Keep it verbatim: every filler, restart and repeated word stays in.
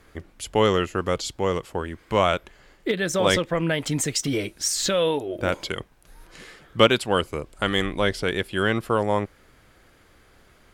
Spoilers, we're about to spoil it for you, but... It is also like, from nineteen sixty-eight, so... That too. But it's worth it. I mean, like I say, if you're in for a long...